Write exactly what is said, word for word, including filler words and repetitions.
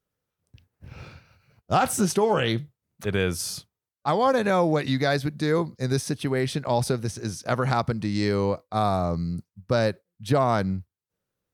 That's the story. It is. I want to know what you guys would do in this situation. Also, if this has ever happened to you. Um, but John,